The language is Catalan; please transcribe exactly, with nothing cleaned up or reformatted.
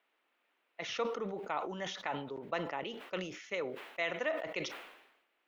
Això provocà un escàndol bancari que li féu perdre aquests